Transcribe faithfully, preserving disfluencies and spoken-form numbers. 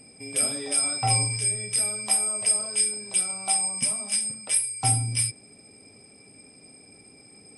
Jaya Gopijana Vallabha